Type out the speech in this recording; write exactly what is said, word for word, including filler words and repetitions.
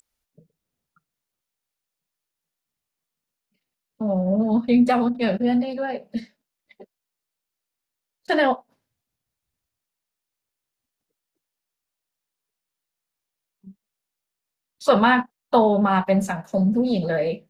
โอ้โฮยังจำวันเกิดเพื่อนได้ด้วยแสดงวส่วนมากโตมาเป็นสังคมผู้หญิงเลย